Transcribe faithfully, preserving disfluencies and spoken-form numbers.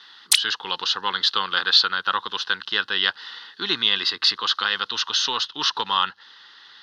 syyskuun lopussa Rolling Stone-lehdessä näitä rokotusten kieltäjiä ylimielisiksi, koska he eivät usko suost- uskomaan